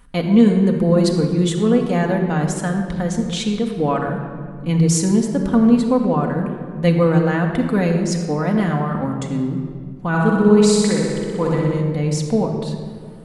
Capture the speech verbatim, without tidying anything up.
At noon, the boys were usually gathered by some pleasant sheet of water, and as soon as the ponies were watered, they were allowed to graze for an hour or two, while the boys stripped for their noonday sports.